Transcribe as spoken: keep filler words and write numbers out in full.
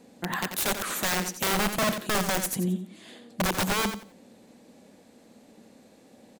or had sacrificed everything to his destiny, but God